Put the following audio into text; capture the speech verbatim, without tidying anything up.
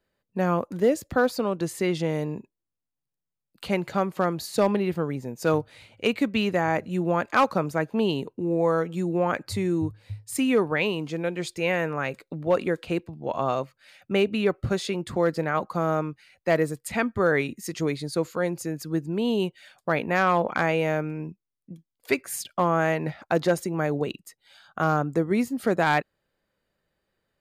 Now, this personal decision can come from so many different reasons. So it could be that you want outcomes like me, or you want to see your range and understand like what you're capable of. Maybe you're pushing towards an outcome that is a temporary situation. So for instance, with me right now, I am fixed on adjusting my weight. Um, the reason for that